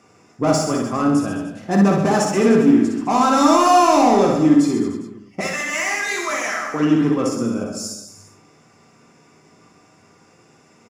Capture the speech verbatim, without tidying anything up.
wrestling content, and the best interviews on all of YouTube, and anywhere where you can listen to this.